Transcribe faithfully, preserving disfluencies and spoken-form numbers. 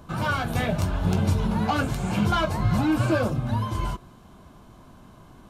As slap